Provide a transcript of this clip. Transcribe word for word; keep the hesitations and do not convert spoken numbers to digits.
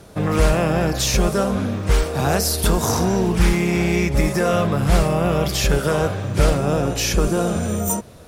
رد شدم از تو خوبی دیدم هر چقدر بد شدم